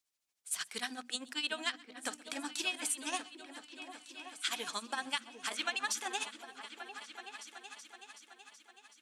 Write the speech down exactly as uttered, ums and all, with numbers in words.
桜のピンク色がとっても綺麗ですね。春本番が始まりましたね。